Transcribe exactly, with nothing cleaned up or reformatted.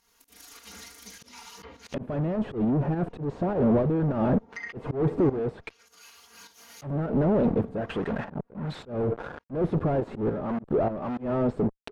And financially, you have to decide on whether or not it's worth the risk of not knowing if it's actually going to happen. So, no surprise here. I'm, I'm be honest, I'm